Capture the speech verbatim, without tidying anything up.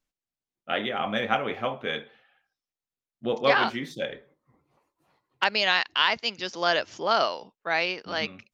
Uh, yeah, maybe how do we help it? What what Yeah. would you say? I mean, I I think just let it flow, right? Like Mhm.